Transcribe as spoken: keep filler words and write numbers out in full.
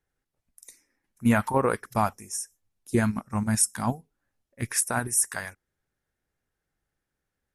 Mia koro ekbatis, kiam Romeskaŭ ekstaris kaj